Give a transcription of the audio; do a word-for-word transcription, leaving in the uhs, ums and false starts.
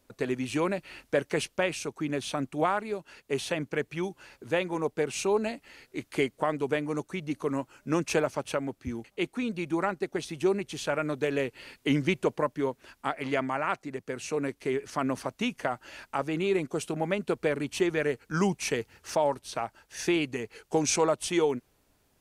televisione, perché spesso qui nel santuario e sempre più vengono persone che quando vengono qui dicono non ce la facciamo più, e quindi durante questi giorni ci saranno delle invito proprio agli ammalati, le persone che fanno fatica a venire in questo momento per ricevere luce, forza, fede, consolazione.